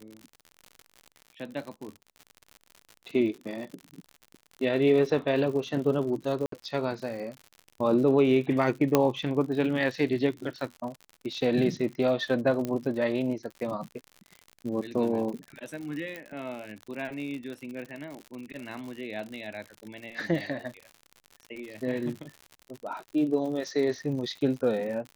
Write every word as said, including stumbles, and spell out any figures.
श्रद्धा कपूर। ठीक है यार, ये वैसे पहला क्वेश्चन तूने पूछा तो अच्छा खासा है, ऑल्दो वो ये कि बाकी दो ऑप्शन को तो चल मैं ऐसे रिजेक्ट कर सकता हूँ कि शैली सेठिया और श्रद्धा कपूर तो जा ही नहीं सकते वहाँ पे, वो तो वैसे मुझे आ, पुरानी जो सिंगर्स है ना उनके नाम मुझे याद नहीं आ रहा था तो मैंने सही है। तो बाकी दो में से ऐसी मुश्किल तो है यार,